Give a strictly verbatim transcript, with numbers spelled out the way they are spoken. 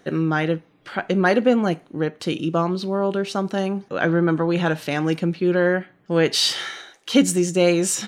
It might have it might have been like ripped to E-Bombs World or something. I remember we had a family computer, which kids these days